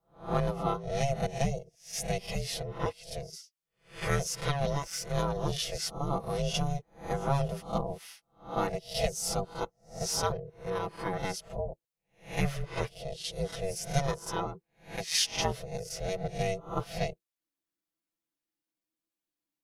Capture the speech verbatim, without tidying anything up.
one of our Labour Late staycation packages. Parents can relax in our leisure spot or enjoy a round of golf, while the kids soak up the sun in our paradise pool. Every package includes dinner at our extravagant Labour Day buffet.